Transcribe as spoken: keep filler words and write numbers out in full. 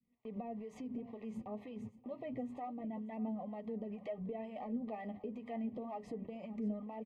Baguio City Police Office. Nupay kastama nam na mga umado dagiti agbiyahe alugan iti kanitong agsubling iti normal